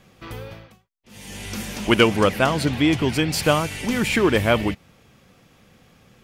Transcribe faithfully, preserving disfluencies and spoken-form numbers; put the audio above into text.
With over a thousand vehicles in stock, we are sure to have what